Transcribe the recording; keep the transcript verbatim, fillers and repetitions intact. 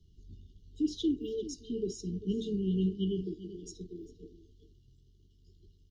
Christian Alex Peterson, engineering and edited the festival.